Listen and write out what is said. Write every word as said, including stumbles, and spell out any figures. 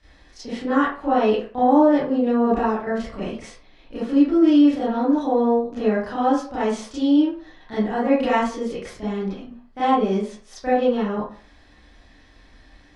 if not quite, all that we know about earthquakes. If we believe that on the whole they are caused by steam and other gases expanding, that is, spreading out,